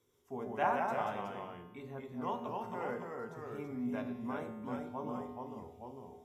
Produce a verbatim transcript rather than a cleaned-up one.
For that time it had not occurred to him that it might be hollow.